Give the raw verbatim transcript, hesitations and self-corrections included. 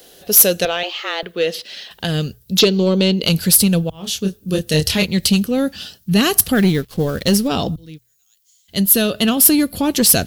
episode that I had with um, Jen Lorman and Christina Walsh with, with the Tighten Your Tinkler, that's part of your core as well, believe it or not. And so, and also your quadriceps.